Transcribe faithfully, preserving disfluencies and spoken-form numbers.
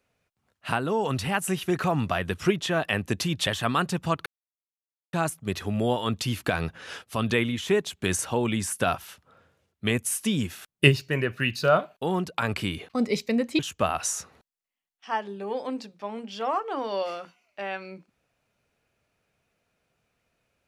Hallo und herzlich willkommen bei The Preacher and the Teacher, der charmante Podcast mit Humor und Tiefgang. Von Daily Shit bis Holy Stuff. Mit Steve. Ich bin der Preacher. Und Anki. Und ich bin der Teacher. Spaß. Hallo und buongiorno. Ähm.